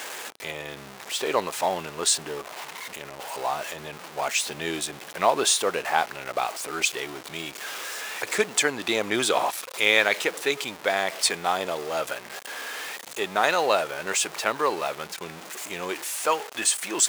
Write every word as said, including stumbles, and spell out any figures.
and stayed on the phone and listened to, you know, a lot, and then watched the news, and, and all this started happening about Thursday with me. I couldn't turn the damn news off, and I kept thinking back to nine eleven. In nine eleven, or September eleventh, when, you know, it felt, this feels